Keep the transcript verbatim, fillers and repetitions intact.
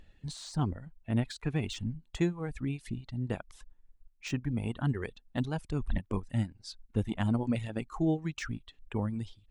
In summer, an excavation, two or three feet in depth, should be made under it and left open at both ends, that the animal may have a cool retreat during the heat